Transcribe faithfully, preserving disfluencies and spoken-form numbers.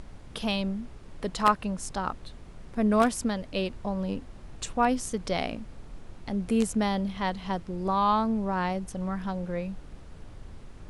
came, the talking stopped, for Norsemen ate only twice a day, and these men had had long rides and were hungry.